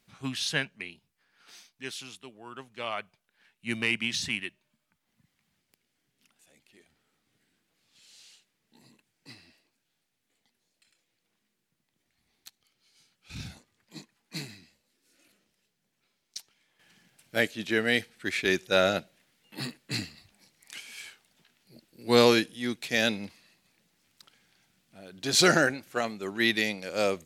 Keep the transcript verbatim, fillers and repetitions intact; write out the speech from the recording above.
who sent me. This is the word of God. You may be seated. Thank you. Thank you, Jimmy. Appreciate that. Well, you can uh, discern from the reading of